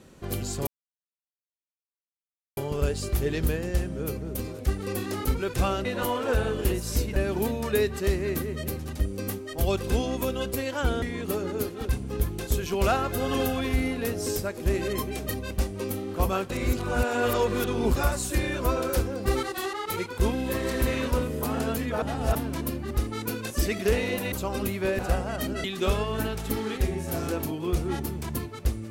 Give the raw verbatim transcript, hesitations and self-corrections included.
Ils sont restés les mêmes. Le printemps dans le récit déroule l'été. On retrouve nos terrains. Ce jour-là pour nous il est sacré. Comme un tigre au bout nous rassure. Écoutez les refrains du bal. C'est grainé en l'hiver. Il donne à tous les amoureux